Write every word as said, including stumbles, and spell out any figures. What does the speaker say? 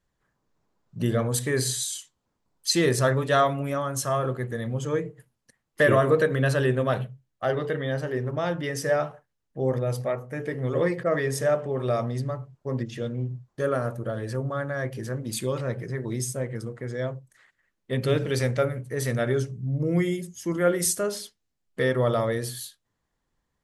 Digamos que es, sí, es algo ya muy avanzado lo que tenemos hoy, pero Sí, algo termina saliendo mal. Algo termina saliendo mal, bien sea por la parte tecnológica, bien sea por la misma condición de la naturaleza humana, de que es ambiciosa, de que es egoísta, de que es lo que sea. Entonces presentan escenarios muy surrealistas, pero a la vez